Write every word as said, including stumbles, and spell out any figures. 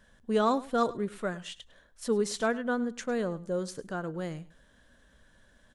We all felt refreshed, so we started on the trail of those that got away.